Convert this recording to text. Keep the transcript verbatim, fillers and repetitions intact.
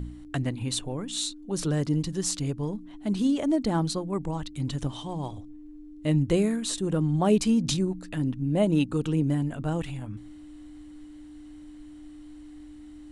And then his horse was led into the stable, and he and the damsel were brought into the hall. And there stood a mighty duke and many goodly men about him.